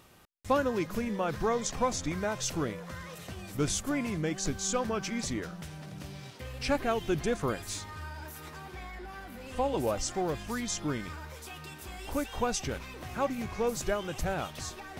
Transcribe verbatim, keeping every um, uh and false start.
Finally clean my Bros Crusty Mac screen. The screening makes it so much easier. Check out the difference. Follow us for a free screening. Quick question, how do you close down the tabs?